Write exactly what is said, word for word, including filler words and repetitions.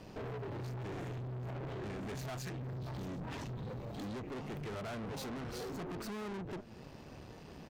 este, desfase y, y yo creo que quedará en dos semanas. Aproximadamente